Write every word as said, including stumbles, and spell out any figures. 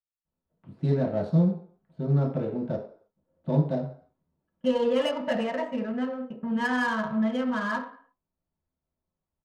Tiene razón, es una pregunta tonta. Que a ella le gustaría recibir una, una, una llamada